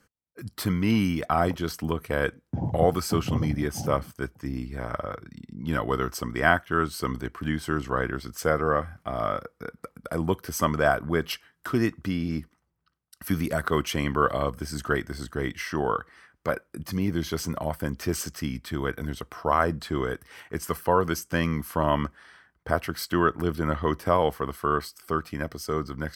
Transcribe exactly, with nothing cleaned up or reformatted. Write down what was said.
To me, I just look at all the social media stuff that the, uh, you know, whether it's some of the actors, some of the producers, writers, et cetera. Uh, I look to some of that, which could it be through the echo chamber of this is great, this is great, sure. But to me, there's just an authenticity to it and there's a pride to it. It's the farthest thing from Patrick Stewart lived in a hotel for the first thirteen episodes of Next